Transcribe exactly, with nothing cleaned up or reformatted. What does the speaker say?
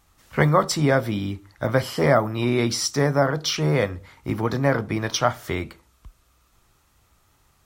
Rhyngo ti a fi, efallai awn ni i eistedd ar y trên i fod yn erbyn y traffig.